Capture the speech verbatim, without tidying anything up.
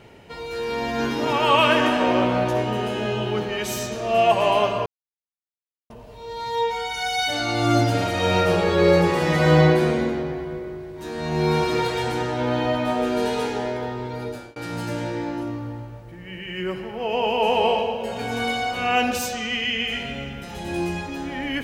Behold and see,